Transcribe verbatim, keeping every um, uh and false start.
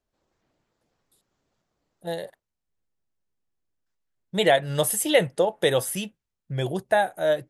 Eh, Mira, no sé si lento, pero sí me gusta. eh,